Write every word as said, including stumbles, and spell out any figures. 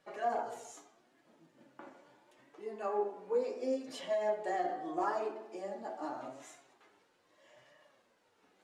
Us. You know, we each have that light in us